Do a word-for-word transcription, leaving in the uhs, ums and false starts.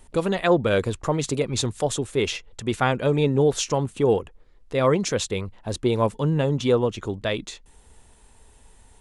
Governor Elberg has promised to get me some fossil fish to be found only in North Strom Fjord. They are interesting as being of unknown geological date.